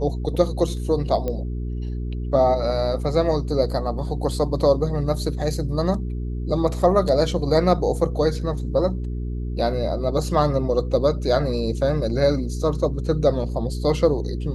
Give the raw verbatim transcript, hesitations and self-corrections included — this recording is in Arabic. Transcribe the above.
وكنت واخد كورس فرونت عموما. ف... آه، فزي ما قلت لك انا باخد كورسات بطور بيها من نفسي، بحيث ان انا لما اتخرج الاقي شغلانه باوفر كويس هنا في البلد. يعني انا بسمع ان المرتبات، يعني فاهم، اللي هي الستارت اب بتبدا من خمستاشر و